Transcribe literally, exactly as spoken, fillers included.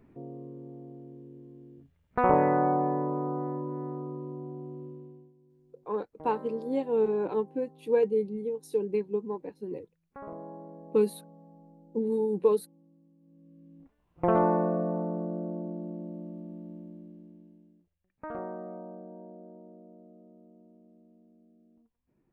En par lire, heu, un peu, tu vois, des livres sur le développement personnel. Parce ou parce